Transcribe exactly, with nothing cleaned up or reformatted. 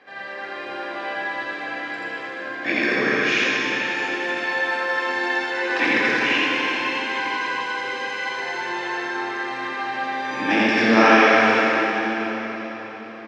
Make life